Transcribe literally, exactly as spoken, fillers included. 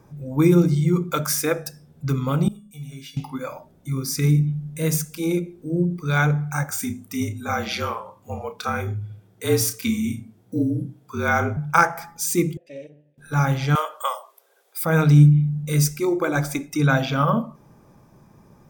Will you accept the money in Haitian Creole? You will say, est-ce que ou pral accepter l'argent? One more time. Est-ce que ou pral accepter l'argent? Finally, est-ce que ou pral accepter l'argent?